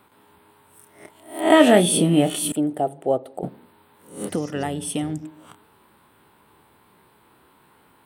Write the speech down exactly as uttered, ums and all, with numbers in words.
Zdarzaj się jak świnka w błotku. Turlaj się.